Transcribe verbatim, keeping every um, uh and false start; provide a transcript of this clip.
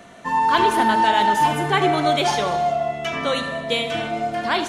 神様からの授かり物でしょうと言って大